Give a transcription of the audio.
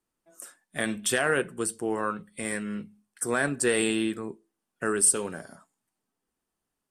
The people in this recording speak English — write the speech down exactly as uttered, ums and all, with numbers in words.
And Jarrett was born in Glendale, Arizona.